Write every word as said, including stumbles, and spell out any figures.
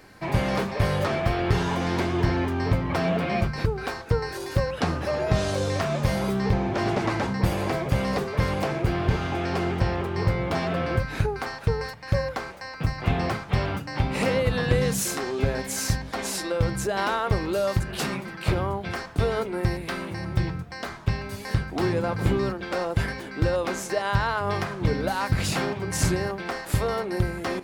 Down and love to keep company. Will I put another lovers down? We're like a human symphony.